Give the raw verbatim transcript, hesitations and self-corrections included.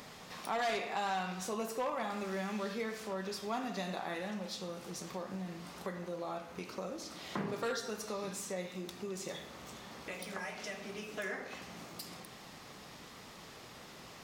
All right, um, so let's go around the room. We're here for just one agenda item, which is important and according to the law to be closed. But first, let's go and say who, who is here. Becky Wright, Deputy Clerk.